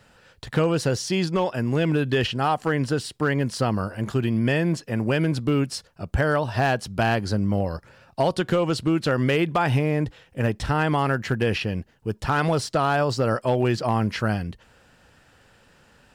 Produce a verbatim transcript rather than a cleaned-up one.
Tecovas has seasonal and limited edition offerings this spring and summer, including men's and women's boots, apparel, hats, bags, and more. All Tecovas boots are made by hand in a time-honored tradition with timeless styles that are always on trend.